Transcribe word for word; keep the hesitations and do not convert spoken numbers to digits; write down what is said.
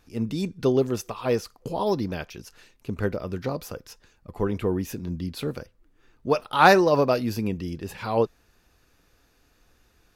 Indeed delivers the highest quality matches compared to other job sites, according to a recent Indeed survey. What I love about using Indeed is how